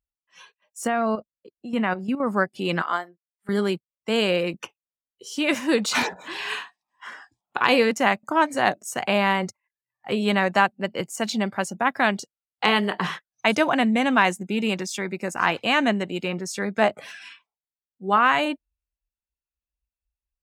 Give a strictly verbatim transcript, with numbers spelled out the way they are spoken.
So, you know, you were working on really big, huge biotech concepts, and, you know, that, that it's such an impressive background. And I don't want to minimize the beauty industry because I am in the beauty industry, but why